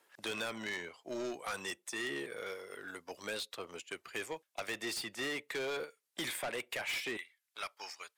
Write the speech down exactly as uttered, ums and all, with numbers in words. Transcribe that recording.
de Namur, où en été, euh, le bourgmestre, M. Prévost, avait décidé qu'il fallait cacher la pauvreté.